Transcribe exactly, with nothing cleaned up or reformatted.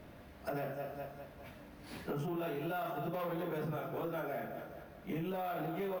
அதை ரசூலுல்லாஹ் எல்லா குதுபாவிலையும் பேசுனாங்க, ஓதுனாங்க. எல்லா